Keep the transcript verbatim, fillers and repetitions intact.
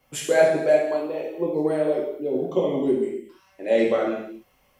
scratch the back of my neck, look around like, yo, who coming with me? And everybody